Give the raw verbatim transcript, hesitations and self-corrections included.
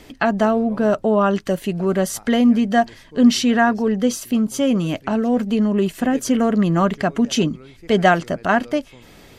adaugă o altă figură splendidă în șiragul de sfințenie al Ordinului Fraților Minori Capucini. Pe de altă parte,